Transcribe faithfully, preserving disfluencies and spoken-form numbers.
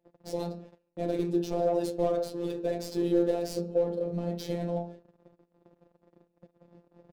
Excellent. And I get to try all these products really thanks to your guys' support of my channel.